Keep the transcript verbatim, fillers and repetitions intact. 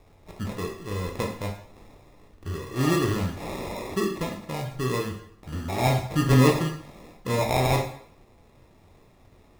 sidste øh, podcast. Det er øvrigt, det er en podcast, det er det. Ja, det er fornuftigt.